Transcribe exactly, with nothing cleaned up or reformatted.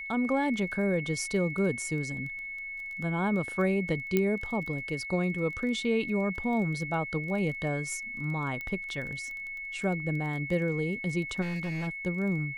I'm glad your courage is still good, Susan, but I'm afraid the dear public is going to appreciate your poems about the way it does my pictures," shrugged the man bitterly as he turned and left the room.